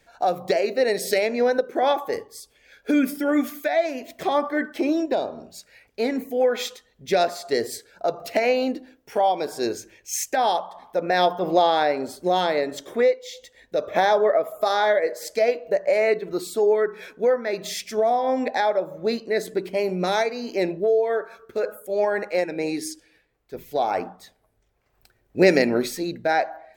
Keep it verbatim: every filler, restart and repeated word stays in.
of David and Samuel and the prophets, who through faith conquered kingdoms, enforced justice, obtained promises, stopped the mouth of lions, lions, quenched the power of fire, escaped the edge of the sword, were made strong out of weakness, became mighty in war, put foreign enemies to flight. Women received back